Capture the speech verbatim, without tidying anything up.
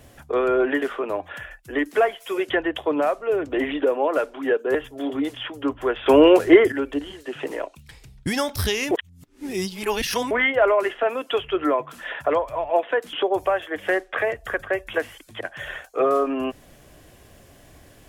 Euh, l'éléphonant. Les plats historiques indétrônables, bah évidemment la bouillabaisse, bourride, soupe de poisson et le délice des fainéants. Une entrée, huile au réchaud. Oui, alors les fameux toasts de l'encre. Alors en, en fait, ce repas, je l'ai fait très très très classique. Euh...